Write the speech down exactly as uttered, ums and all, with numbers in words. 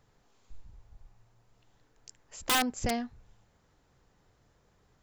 станция